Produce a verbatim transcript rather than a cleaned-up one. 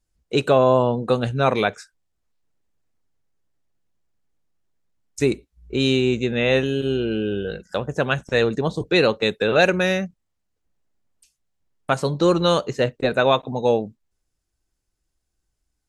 Y con, con Snorlax. Sí. Y tiene el. ¿Cómo es que se llama este último suspiro? Que te duerme, pasa un turno y se despierta como como con